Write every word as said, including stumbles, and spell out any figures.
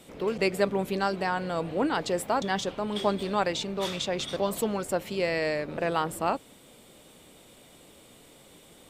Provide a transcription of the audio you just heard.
De exemplu, un final de an bun acesta, ne așteptăm în continuare și în două mii șaisprezece consumul să fie relansat.